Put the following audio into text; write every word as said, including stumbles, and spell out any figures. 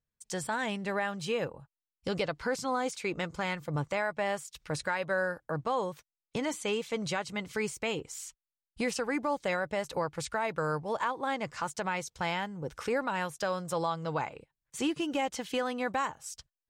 It's designed around you. You'll get a personalized treatment plan from a therapist, prescriber, or both in a safe and judgment-free space. Your Cerebral therapist or prescriber will outline a customized plan with clear milestones along the way, so you can get to feeling your best.